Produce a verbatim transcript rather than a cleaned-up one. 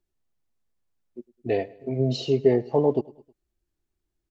네, 음식의 선호도